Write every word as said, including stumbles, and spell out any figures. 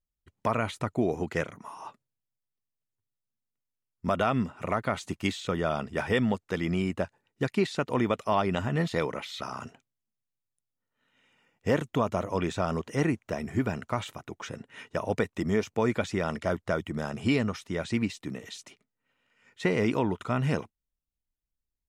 Parasta kuohukermaa. Madame rakasti kissojaan ja hemmotteli niitä, ja kissat olivat aina hänen seurassaan. Herttuatar oli saanut erittäin hyvän kasvatuksen ja opetti myös poikasiaan käyttäytymään hienosti ja sivistyneesti. Se ei ollutkaan helppo.